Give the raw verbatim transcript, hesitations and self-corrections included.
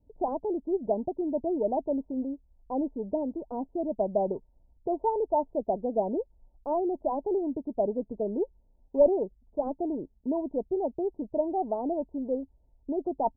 చాకలికి గంట కిందటే ఎలా తెలిసింది అని సిద్ధాంతి ఆశ్చర్యపడ్డాడు. తుఫాను కాస్త తగ్గగానే ఆయన చాకలి ఇంటికి పరిగెత్తుకెళ్ళి, ఒరే చాకలి, నువ్వు చెప్పినట్టే చిత్రంగా వాన వచ్చిందే, నీకు తప్ప